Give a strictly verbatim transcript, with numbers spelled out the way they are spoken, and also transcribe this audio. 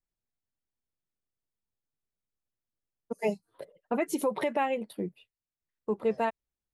Ouais. En fait, il faut préparer le truc. Faut préparer.